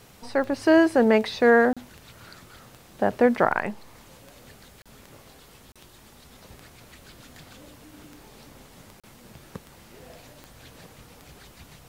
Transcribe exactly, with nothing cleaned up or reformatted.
surfaces and make sure that they're dry.